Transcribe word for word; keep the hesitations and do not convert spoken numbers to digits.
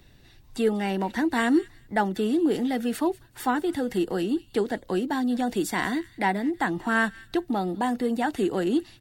Chiều ngày một tháng tám, đồng chí Nguyễn Lê Vi Phúc, Phó Bí thư Thị ủy, Chủ tịch Ủy ban Nhân dân thị xã đã đến tặng hoa chúc mừng Ban tuyên giáo Thị ủy